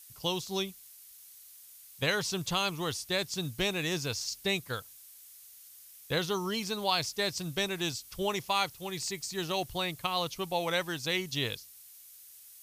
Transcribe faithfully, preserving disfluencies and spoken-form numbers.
closely, there are some times where Stetson Bennett is a stinker. There's a reason why Stetson Bennett is twenty-five, twenty-six years old playing college football, whatever his age is.